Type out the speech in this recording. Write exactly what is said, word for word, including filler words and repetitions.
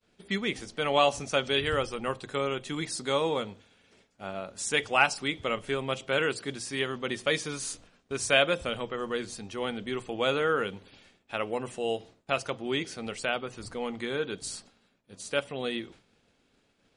A few weeks. It's been a while since I've been here. I was in North Dakota two weeks ago and uh, sick last week, but I'm feeling much better. It's good to see everybody's faces this Sabbath. I hope everybody's enjoying the beautiful weather and had a wonderful past couple weeks, and their Sabbath is going good. It's it's definitely